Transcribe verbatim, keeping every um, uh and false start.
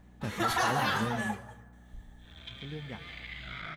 แต่เขาหลายเรื่องก็เรื่องใหญ่